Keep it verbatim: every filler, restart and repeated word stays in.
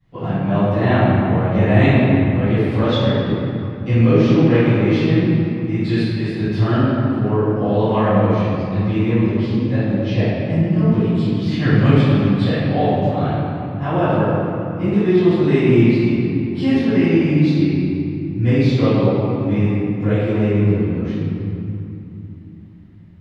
Will I melt down? Will I get angry? Will I get frustrated? Emotional regulation, it just is the term for all of our emotions and being able to keep them in check. And nobody keeps their emotions in check all the time. However, individuals with A D H D, kids with A D H D, may struggle with regulating their emotions.